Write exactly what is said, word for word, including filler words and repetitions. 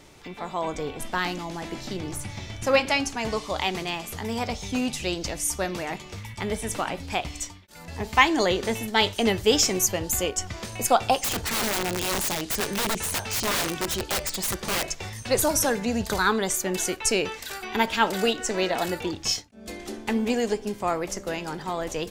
for holiday is buying all my bikinis. So I went down to my local M and S and they had a huge range of swimwear, and this is what I've picked. And finally, this is my Innovation swimsuit. It's got extra paneling on the inside, so it really sucks you in and gives you extra support. But it's also a really glamorous swimsuit too, and I can't wait to wear it on the beach. I'm really looking forward to going on holiday.